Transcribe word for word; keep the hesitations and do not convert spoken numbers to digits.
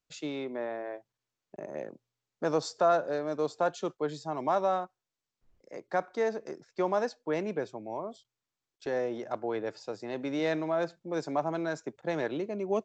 με, ε, με, το στα, ε, με το stature που έχει σαν ομάδα. Ε, κάποιες ε, δύο ομάδες που δεν είπες όμως και απογοητεύσας είναι επειδή είναι ομάδες που δεν σε μάθαμε να είναι στη Premier League, είναι η Watford